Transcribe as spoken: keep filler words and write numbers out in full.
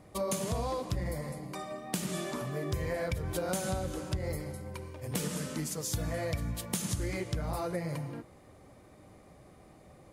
again. I may never love again, and it would be so sad, sweet darling.